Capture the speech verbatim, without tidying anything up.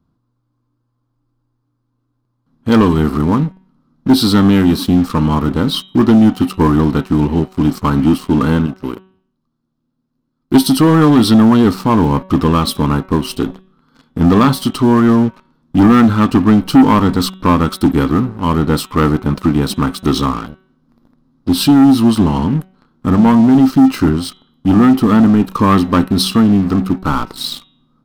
Hello everyone, this is Amir Yassin from Autodesk with a new tutorial that you will hopefully find useful and enjoyable. This tutorial is in a way a follow-up to the last one I posted. In the last tutorial, you learned how to bring two Autodesk products together, Autodesk Revit and three D S Max Design. The series was long, and among many features, you learned to animate cars by constraining them to paths.